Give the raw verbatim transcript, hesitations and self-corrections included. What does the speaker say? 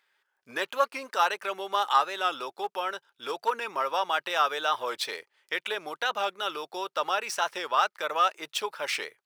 Networking કાર્યક્રમોમાં આવેલા લોકો પણ લોકોને મળવા માટે આવેલા હોય છે, એટલે મોટાભાગના લોકો તમારી સાથે વાત કરવા ઇચ્છુક હશે.